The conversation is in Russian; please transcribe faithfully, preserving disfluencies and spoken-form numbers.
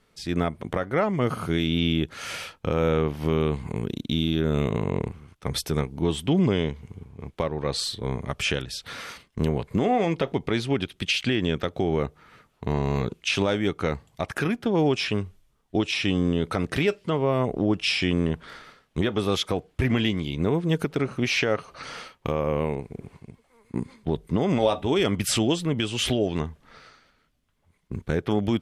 и на программах, и, э, в, и э, там, в стенах Госдумы пару раз общались. Вот. Но он такой производит впечатление такого э, человека открытого очень, очень конкретного, очень, я бы даже сказал, прямолинейного в некоторых вещах. Э, вот. Но молодой, амбициозный, безусловно. Поэтому будет